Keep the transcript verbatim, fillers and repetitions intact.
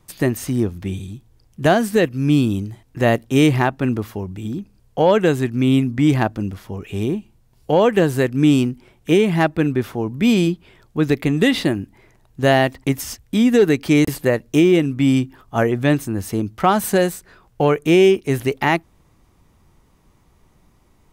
and C of B, does that mean that A happened before B? Or does it mean B happened before A? Or does that mean A happened before B with the condition that it's either the case that A and B are events in the same process, or A is the act